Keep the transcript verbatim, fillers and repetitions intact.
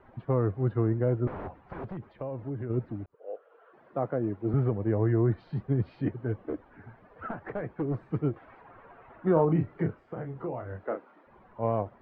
高尔夫球应该是高尔夫球的主轴，大概也不是什么聊游戏那些的，大概都是妙丽跟三怪啊，干，好不好？